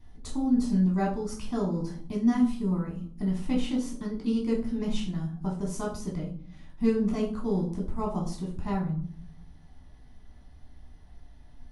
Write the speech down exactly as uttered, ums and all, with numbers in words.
At Taunton the rebels killed, in their fury, an officious and eager commissioner of the subsidy, whom they called the Provost of Perin.